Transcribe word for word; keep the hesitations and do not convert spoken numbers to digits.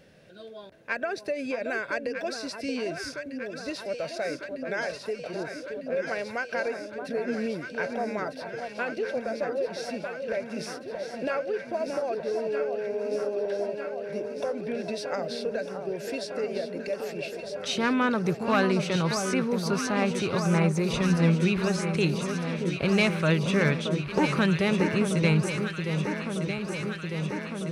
I don't stay here now. I dey go sixty years. This water side. Now I stay groove. When my man carry train me, I come out. And this water side you see like this. Now we pour more to come build this house so that we go fish stay here to get fish. Chairman of the Coalition of Civil Society Organizations in Rivers State, Enefa George, who condemned the incident.